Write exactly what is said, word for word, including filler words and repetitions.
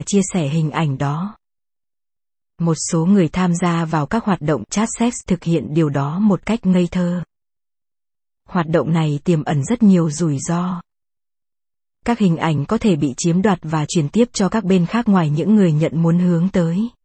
chia sẻ hình ảnh đó. Một số người tham gia vào các hoạt động chat sex thực hiện điều đó một cách ngây thơ. Hoạt động này tiềm ẩn rất nhiều rủi ro. Các hình ảnh có thể bị chiếm đoạt và truyền tiếp cho các bên khác ngoài những người nhận muốn hướng tới.